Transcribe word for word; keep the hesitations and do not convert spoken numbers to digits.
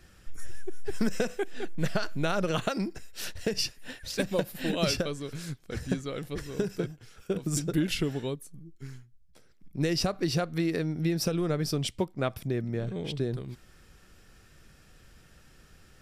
nah, nah dran. Ich, Stell dir mal vor, ich, einfach so, bei dir so einfach so auf den, auf den Bildschirm rotzen. Nee, ich hab, ich hab wie im, wie im Saloon, habe ich so einen Spucknapf neben mir oh, stehen. Dann.